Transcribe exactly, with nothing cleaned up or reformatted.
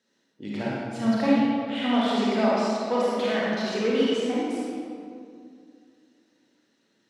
You can. Sounds great. How much does it cost? What's the catch? Is it really expensive?